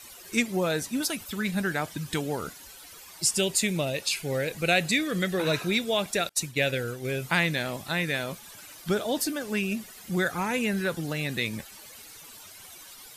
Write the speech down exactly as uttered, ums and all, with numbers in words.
It was. It was like three hundred out the door. Still too much for it. But I do remember, like, we walked out together with... I know, I know. But ultimately, where I ended up landing,